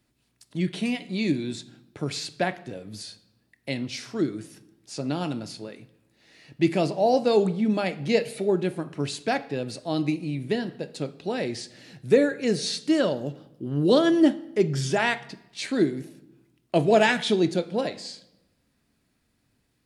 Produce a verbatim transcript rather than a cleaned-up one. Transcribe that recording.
You can't use perspectives and truth synonymously, because although you might get four different perspectives on the event that took place, there is still one exact truth of what actually took place.